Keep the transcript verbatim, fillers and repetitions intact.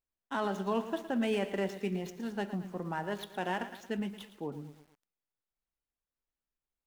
A les golfes també hi ha tres finestres de conformades per arcs de mig punt.